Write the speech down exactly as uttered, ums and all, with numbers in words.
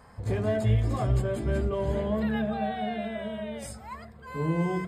quedan igual de pelones.